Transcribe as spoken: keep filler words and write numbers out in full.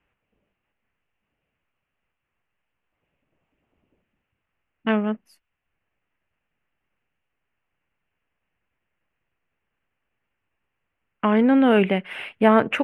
Evet. Aynen öyle. Ya çok